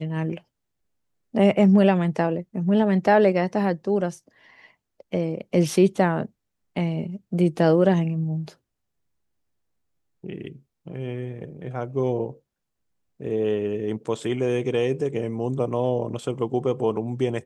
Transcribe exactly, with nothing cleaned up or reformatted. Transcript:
imaginarlo. Es, es muy lamentable, es muy lamentable que a estas alturas eh, existan eh, dictaduras en el mundo. Y eh, es algo eh, imposible de creer de que el mundo no, no se preocupe por un bienestar